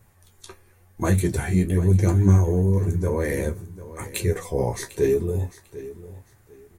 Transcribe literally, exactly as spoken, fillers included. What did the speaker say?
Mae gyda hi newyddion mawr iddo ef ac i'r holl deulu.